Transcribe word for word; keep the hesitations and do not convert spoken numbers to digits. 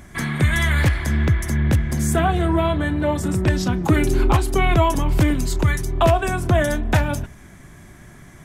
Saying ramen, no suspicion, quick. I spread all my feelings quick. Others man